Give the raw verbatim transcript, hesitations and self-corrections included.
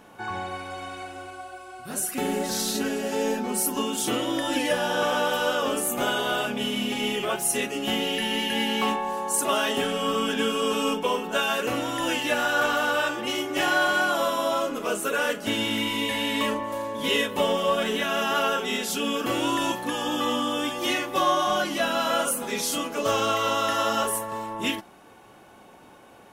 Воскресшему служу я, с нами во все дни, свою любовь даруя, меня Он возродил. Его я вижу руку, Его я слышу глаз.